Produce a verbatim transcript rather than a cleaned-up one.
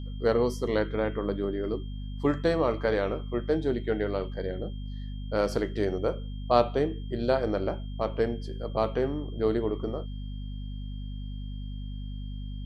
Warehouse related ആയിട്ടുള്ള ജോലികളും full time ആൾക്കാരെയാണ് full time ജോലിക്ക് വേണ്ടിയുള്ള ആൾക്കാരെയാണ് സെലക്ട് ചെയ്യുന്നത്. പാർട്ട് ടൈം ഇല്ല എന്നല്ല, പാർട്ട് ടൈം പാർട്ട് ടൈം ജോലി കൊടുക്കുന്ന